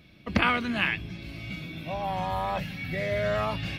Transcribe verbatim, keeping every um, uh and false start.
More power than that. Oh, yeah.